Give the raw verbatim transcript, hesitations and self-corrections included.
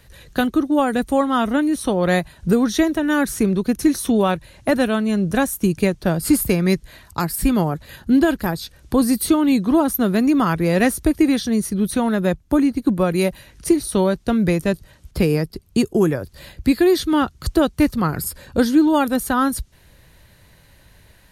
kanë kërkuar reforma rrënjësore dhe urgjente në arsim, duke cilësuar edhe rënien drastike të sistemit arsimor. Ndërkaq, pozicioni i gruas në vendimarrje, respektivisht në institucione dhe politikëbërje, cilësohet të mbetet tejet i ulët. Pikërisht më këtë tetë mars është zhvilluar dhe seancë